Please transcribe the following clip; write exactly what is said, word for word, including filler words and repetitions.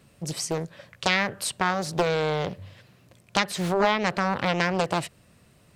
difficile. Quand tu passes de... Quand tu vois, mettons, un membre de ta famille